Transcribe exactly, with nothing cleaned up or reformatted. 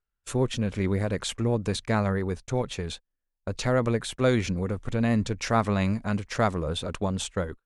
Fortunately, we had explored this gallery with torches. A terrible explosion would have put an end to travelling and travellers at one stroke.